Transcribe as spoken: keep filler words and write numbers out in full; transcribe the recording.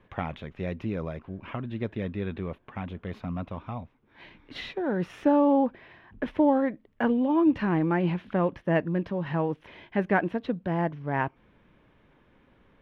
project, the idea? Like, how did you get the idea to do a project based on mental health? Sure. So for a long time, I have felt that mental health has gotten such a bad rap.